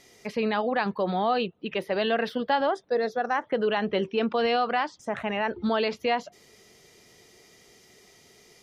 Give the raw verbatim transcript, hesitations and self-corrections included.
que se inauguran como hoy y que se ven los resultados, pero es verdad que durante el tiempo de obras se generan molestias.